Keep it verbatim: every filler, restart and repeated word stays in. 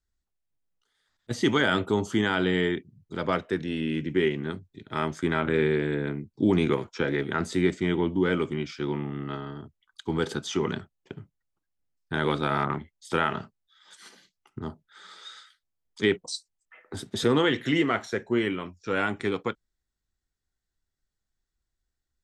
Eh sì, poi ha anche un finale, la parte di, di Pain, ha un finale unico, cioè che anziché finire col duello finisce con una conversazione. Cioè, è una cosa strana, no? E s- secondo me il climax è quello, cioè anche dopo...